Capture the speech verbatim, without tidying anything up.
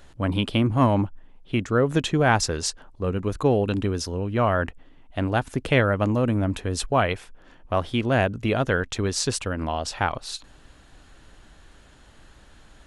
When he came home, he drove the two asses, loaded with gold, into his little yard, and left the care of unloading them to his wife, while he led the other to his sister-in-law's house.